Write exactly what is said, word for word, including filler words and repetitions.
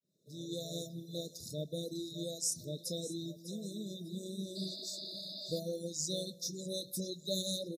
دیاملت خبری از خطری نیست با ذکر تو در